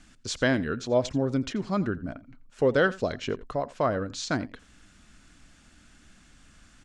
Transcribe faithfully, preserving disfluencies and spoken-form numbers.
The Spaniards lost more than two hundred men, for their flagship caught fire and sank.